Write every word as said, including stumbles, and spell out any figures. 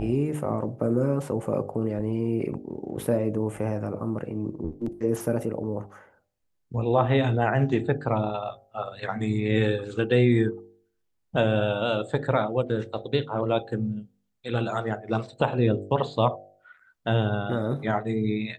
فربما سوف أكون يعني أساعده في هذا الأمر إن إن تيسرت الأمور. والله أنا عندي فكرة، آه، يعني لدي آه، فكرة أود تطبيقها، ولكن إلى الآن يعني لم تتح لي الفرصة. آه، نعم. يعني